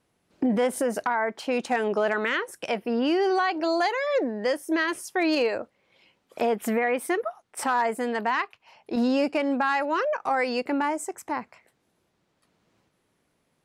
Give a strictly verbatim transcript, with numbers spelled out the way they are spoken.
This is our two-tone glitter mask. If you like glitter, this mask's for you. It's very simple, ties in the back. You can buy one or you can buy a six-pack.